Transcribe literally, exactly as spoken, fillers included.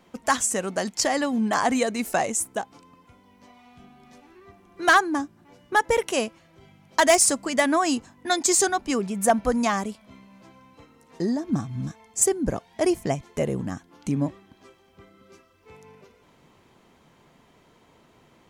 portassero dal cielo un'aria di festa. Mamma, ma perché? Adesso qui da noi non ci sono più gli zampognari. La mamma sembrò riflettere un attimo.